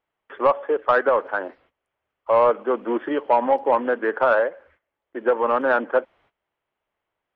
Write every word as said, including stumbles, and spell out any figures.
इस वक्त से फ़ायदा उठाएं। और जो दूसरी कौमों को हमने देखा है कि जब उन्होंने अंतर